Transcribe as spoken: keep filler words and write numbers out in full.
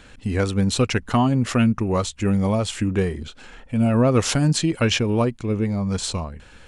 He has been such a kind friend to us during the last few days, and I rather fancy I shall like living on this side.